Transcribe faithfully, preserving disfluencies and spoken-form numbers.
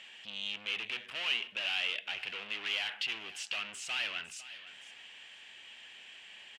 He made a good point that I, I could only react to with stunned silence.